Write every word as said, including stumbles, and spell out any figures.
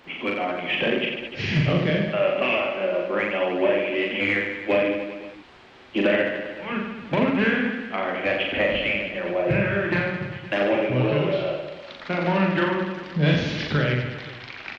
Quit on your station. Okay. Uh, thought I'd uh, bring old Wade in here. Wade, you there? What? What, dude? All right, got you patched in here, Wade. Yeah, there we go. Now, what it was, uh... Good morning, George. That's Craig.